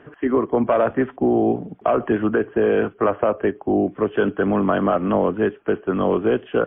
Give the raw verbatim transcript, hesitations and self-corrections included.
Sigur, comparativ cu alte județe plasate cu procente mult mai mari, nouăzeci, peste nouăzeci,